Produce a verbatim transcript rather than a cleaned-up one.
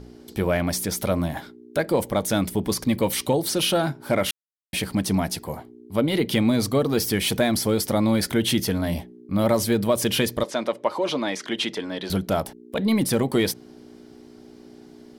успеваемости страны. Таков процент выпускников школ в США, хорошо знающих математику. В Америке мы с гордостью считаем свою страну исключительной. Но разве двадцать шесть процентов похоже на исключительный результат? Поднимите руку, если...